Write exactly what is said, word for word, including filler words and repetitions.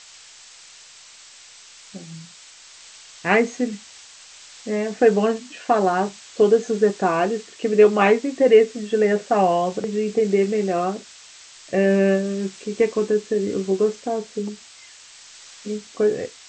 Ai, se é, foi bom a gente falar todos esses detalhes, porque me deu mais interesse de ler essa obra, de entender melhor, hã, o que que aconteceria. Eu vou gostar sim. E coi